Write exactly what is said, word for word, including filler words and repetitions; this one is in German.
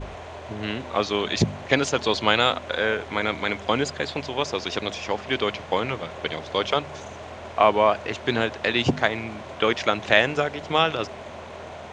Mhm. Also, ich kenne es halt so aus meiner äh, meiner meinem Freundeskreis und so was. Also, ich habe natürlich auch viele deutsche Freunde, weil ich bin ja aus Deutschland. Aber ich bin halt ehrlich kein Deutschland-Fan, sage ich mal. Das